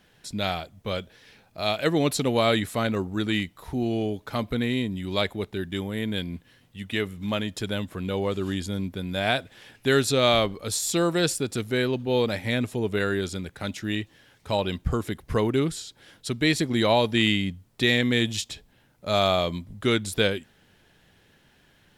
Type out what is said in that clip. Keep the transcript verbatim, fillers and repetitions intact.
It's not, but uh, every once in a while you find a really cool company and you like what they're doing and you give money to them for no other reason than that. There's a, a service that's available in a handful of areas in the country called Imperfect Produce. So basically all the damaged um, goods that